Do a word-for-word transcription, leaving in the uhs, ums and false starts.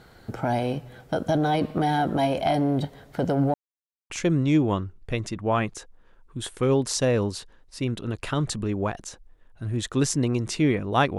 Pray that the nightmare may end for the one. Trim new one, painted white, whose furled sails seemed unaccountably wet, and whose glistening interior likewise